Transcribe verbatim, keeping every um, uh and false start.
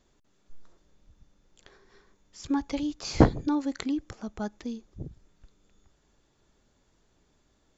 смотреть новый клип лободы